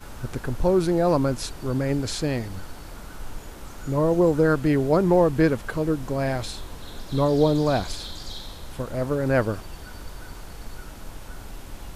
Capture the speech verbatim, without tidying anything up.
but the composing elements remain the same. Nor will there be one more bit of colored glass, nor one less, forever and ever.